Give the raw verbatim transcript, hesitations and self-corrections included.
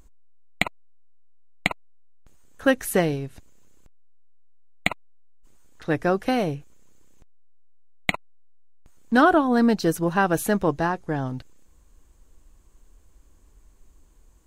Click Save. Click OK. Not all images will have a simple background.